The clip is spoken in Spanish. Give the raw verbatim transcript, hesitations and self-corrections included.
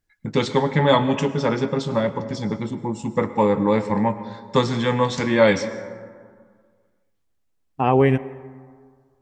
Entonces, como que me da mucho pesar ese personaje porque siento que su superpoder lo deformó. Entonces, yo no sería ese. Ah, bueno.